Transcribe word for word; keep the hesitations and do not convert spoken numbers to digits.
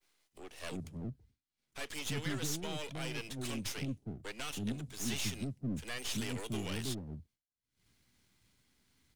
would help. Hi P J, we're a small island country. We're not in the position, financially or otherwise,